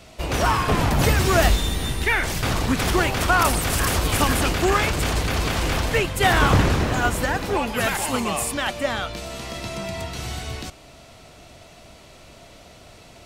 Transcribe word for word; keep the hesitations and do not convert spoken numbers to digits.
Get ready! With great power comes a great beat down! How's that for a web slinging smackdown?